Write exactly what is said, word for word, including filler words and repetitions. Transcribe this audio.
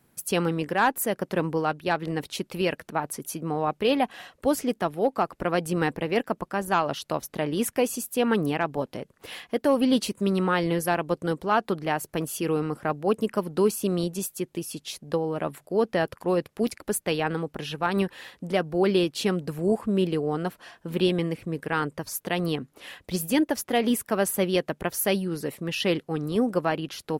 Тема миграции, о котором было объявлено в четверг, двадцать седьмого апреля, после того, как проводимая проверка показала, что австралийская система не работает. Это увеличит минимальную заработную плату для спонсируемых работников до семьдесят тысяч долларов в год и откроет путь к постоянному проживанию для более чем двух миллионов временных мигрантов в стране. Президент Австралийского совета профсоюзов Мишель О'Нил говорит, что